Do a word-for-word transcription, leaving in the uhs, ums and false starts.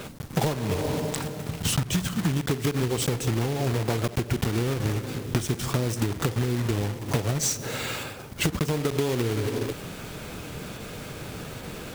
Rome. Sous-titre unique objet de nos ressentiments, on en parlera peut-être tout à l'heure de, de cette phrase de Corneille dans Horace. Je présente d'abord le,